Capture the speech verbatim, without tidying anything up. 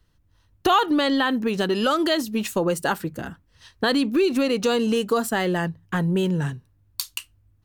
Third Mainland Bridge na the longest bridge for West Africa. Na the bridge where they join Lagos Island and mainland.